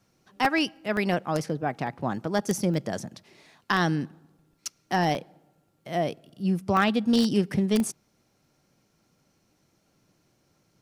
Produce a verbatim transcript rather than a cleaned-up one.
Every every note always goes back to Act One, but let's assume it doesn't. Um, uh, uh, you've blinded me. You've convinced